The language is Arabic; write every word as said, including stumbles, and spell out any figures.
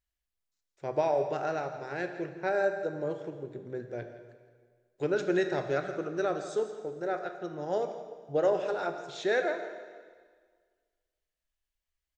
فبقعد بقى العب معاكوا لحد ما يخرج من من البنك. ما كناش بنتعب يعني، احنا كنا بنلعب الصبح وبنلعب اخر النهار، وبروح العب في الشارع.